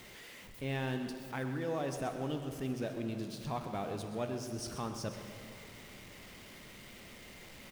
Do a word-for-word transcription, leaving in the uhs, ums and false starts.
And I realized that one of the things that we needed to talk about is what is this concept